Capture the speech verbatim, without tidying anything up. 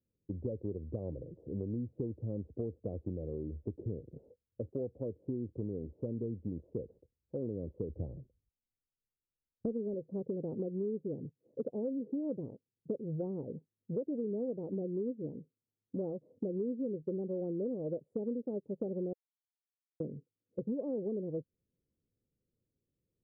The decade of dominance in the new Showtime sports documentary, The Kings, a four-part series premiering Sunday, June sixth, only on Showtime. Everyone is talking about magnesium. It's all you hear about. But why? What do we know about magnesium? Well, magnesium is the number one mineral that seventy-five percent of Americans. If you are a woman over